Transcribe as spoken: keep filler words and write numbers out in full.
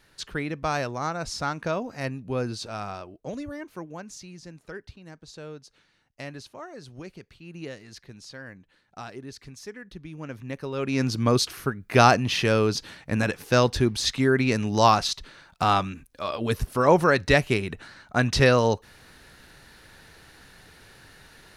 It's created by Alana Sanko and was uh, only ran for one season, thirteen episodes. And as far as Wikipedia is concerned, uh, it is considered to be one of Nickelodeon's most forgotten shows, and that it fell to obscurity and lost um, uh, with for over a decade until